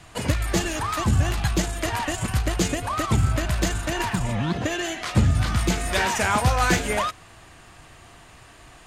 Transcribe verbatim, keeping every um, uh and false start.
That's how I like it.